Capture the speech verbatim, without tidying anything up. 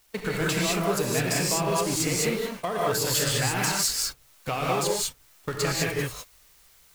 Prevention articles and medicine bottles be taken. Articles such as masks, goggles, protective